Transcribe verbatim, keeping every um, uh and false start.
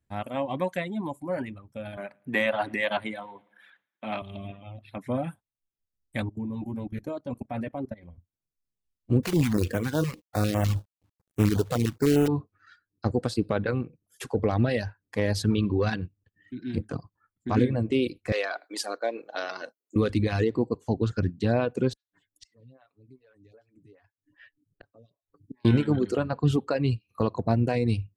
Harau, Abang kayaknya mau kemana nih Bang? Ke daerah-daerah yang eh, apa? Yang gunung-gunung gitu atau ke pantai-pantai Bang? Mungkin ini karena kan eh, minggu depan itu aku pasti Padang cukup lama ya, kayak semingguan Mm-mm. gitu. Paling Mm-mm. nanti kayak misalkan eh, dua tiga hari aku ke- fokus kerja, terus sisanya mungkin jalan-jalan gitu ya. Nah, kalau ini Hmm. kebetulan aku suka nih kalau ke pantai nih.